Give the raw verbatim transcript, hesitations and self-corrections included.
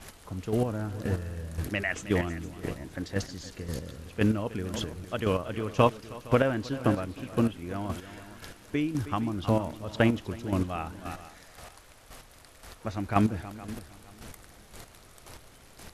kontorer der. Øh, men altså, det var en, en fantastisk øh, spændende oplevelse. Og det var, og det var toft. På daværende tidspunkt var den tyske Bundesliga over benhammernes hår, og træningskulturen var, var som kampe.